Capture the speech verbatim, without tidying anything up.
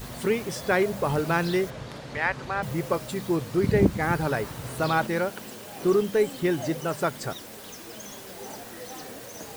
Free style पहलवानले म्याटमा विपक्षीको दुईटै काँधलाई समातेर तुरुन्तै खेल जित्न सक्छ।